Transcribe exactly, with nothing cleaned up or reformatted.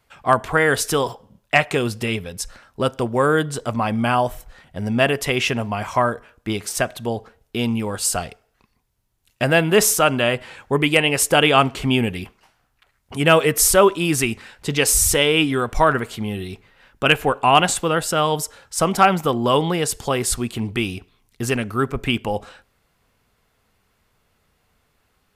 Our prayer still echoes David's. Let the words of my mouth and the meditation of my heart be acceptable in your sight. And then this Sunday, we're beginning a study on community. You know, it's so easy to just say you're a part of a community, but if we're honest with ourselves, sometimes the loneliest place we can be is in a group of people